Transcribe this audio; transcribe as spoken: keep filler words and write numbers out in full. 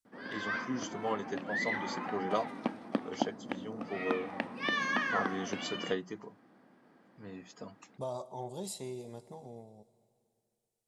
Et ils ont plus justement les têtes pensantes de ces projets-là, euh, chez Activision, pour euh, faire des jeux de cette qualité, quoi. Mais putain. Bah, en vrai, c'est maintenant. On...